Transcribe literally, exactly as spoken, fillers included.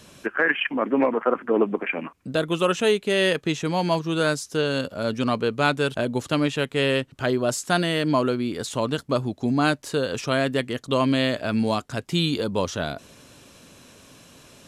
به خیرش مردم را به طرف دولت بکشانه. در گزارشایی که پیش ما موجود است جناب بدر گفته میشه که پیوستن مولوی صادق به حکومت شاید یک اقدام موقتی باشه.